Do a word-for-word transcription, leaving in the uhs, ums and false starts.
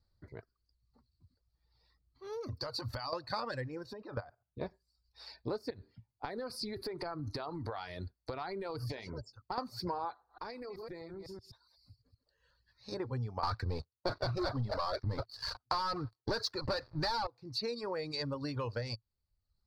Yeah. Hmm, that's a valid comment. I didn't even think of that. Yeah. Listen, I know you think I'm dumb, Brian, but I know things. I'm smart. I know things. I hate it when you mock me. I hate it when you mock me. Um, let's go. But now, continuing in the legal vein,